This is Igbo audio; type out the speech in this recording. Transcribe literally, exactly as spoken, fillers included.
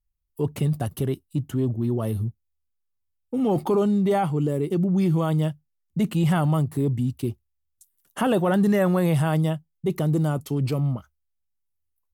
oke ntakịrị ịtụ egwu ịwa ihu. Ụmụ okoro ndị ahụ lere egbugbu ihu anya dịka ihe àmà nke obi ike. Ha lekwara ndị na-enweghị ha anya dịka ndị na-atụ ụjọ mma.